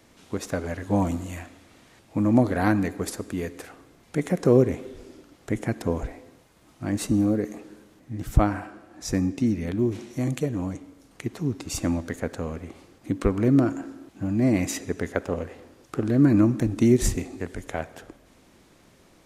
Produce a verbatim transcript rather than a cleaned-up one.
questa vergogna. Un uomo grande questo Pietro, peccatore, peccatore, ma il Signore gli fa sentire a lui e anche a noi che tutti siamo peccatori. Il problema non è essere peccatori, il problema è non pentirsi del peccato.